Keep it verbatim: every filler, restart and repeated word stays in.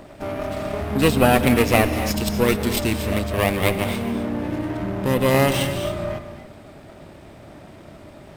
Just what happened is that it's just way too steep for me to run right now. But uh...